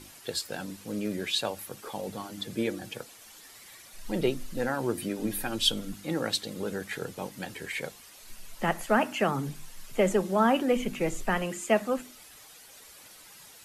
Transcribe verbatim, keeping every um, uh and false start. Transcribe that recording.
practice them when you yourself are called on to be a mentor. Wendy, in our review, we found some interesting literature about mentorship. That's right, John. There's a wide literature spanning several